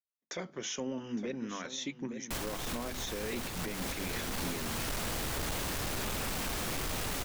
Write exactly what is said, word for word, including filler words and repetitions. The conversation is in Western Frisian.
Twa persoanen binne nei it sikehús brocht nei't se reekbing krigen hiene.